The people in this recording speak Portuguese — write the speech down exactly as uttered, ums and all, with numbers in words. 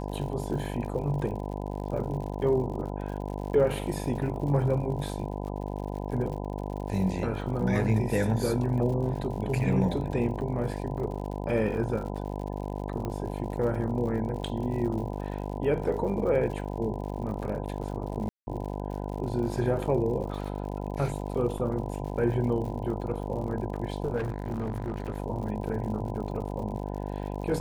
que você fica um tempo, sabe? Eu, eu acho que cíclico, mas não muito cíclico, entendeu? Entendi. Eu acho que não é uma intensidade muito, por muito remoe. tempo, mas que... É, exato. Que você fica remoendo aquilo. E até quando é, tipo, na prática, sei lá, como às vezes você já falou a situação e você traz de novo de outra forma, e depois traz de novo de outra forma, e traz de novo de outra forma. Que eu